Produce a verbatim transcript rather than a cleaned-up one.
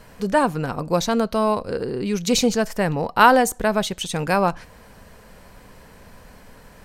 do dawna. Ogłaszano to już dziesięć lat temu, ale sprawa się przeciągała.